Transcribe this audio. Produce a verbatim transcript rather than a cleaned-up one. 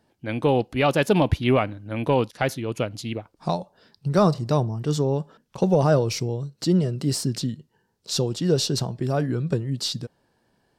能够不要再这么疲软了，能够开始有转机吧。好，你刚刚有提到嘛，就说 C O V O 还有说今年第四季手机的市场比他原本预期的